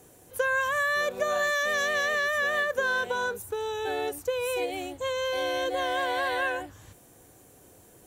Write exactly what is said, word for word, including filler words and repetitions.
It's a rocket with the bombs bursting in air.